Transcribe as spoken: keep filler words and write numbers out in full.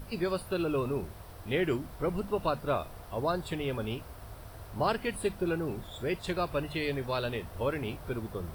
ఈ వ్యవస్థలలోనూ నేడు ప్రభుత్వ పాత్ర అవాంఛనీయమని, మార్కెట్ శక్తులను స్వేచ్ఛగా పనిచేయనివ్వాలనే ధోరణి పెరుగుతోంది.